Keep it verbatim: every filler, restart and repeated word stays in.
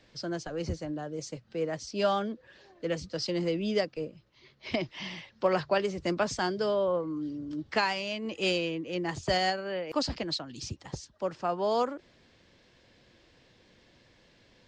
Personas a veces en la desesperación de las situaciones de vida que por las cuales estén pasando, caen en, en hacer cosas que no son lícitas. Por favor,